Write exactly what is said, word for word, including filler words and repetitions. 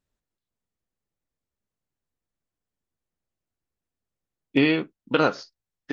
Eh, verás,